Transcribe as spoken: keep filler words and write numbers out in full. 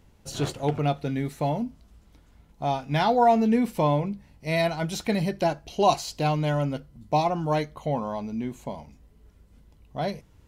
Let's just open up the new phone. Uh, now we're on the new phone, and I'm just going to hit that plus down there on the bottom right corner on the new phone. Right?